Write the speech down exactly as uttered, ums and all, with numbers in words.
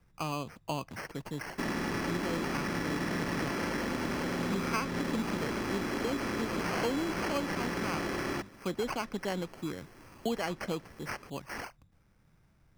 of August, which is three days after you have to consider this, this is the only choice I have for this academic year. Would I take this course?